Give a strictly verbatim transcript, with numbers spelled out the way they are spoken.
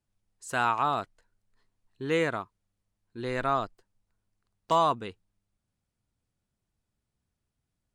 ساعات، ليرة، ليرات، طابة.